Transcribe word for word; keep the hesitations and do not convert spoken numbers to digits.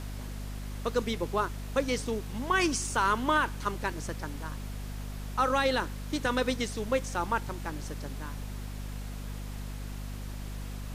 พระคัมภีร์บอกว่าพระเยซูไม่สามารถทำการอัศจรรย์ได้อะไรล่ะที่ทำให้พระเยซูไม่สามารถทำการอัศจรรย์ได้